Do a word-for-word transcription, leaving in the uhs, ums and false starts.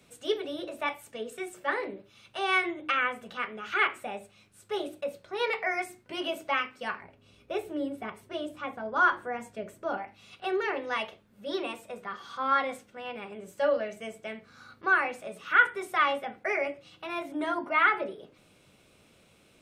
D V D is that space is fun. And as the Cat in the Hat says, space is planet Earth's biggest backyard. This means that space has a lot for us to explore and learn, like Venus is the hottest planet in the solar system, Mars is half the size of Earth and has no gravity.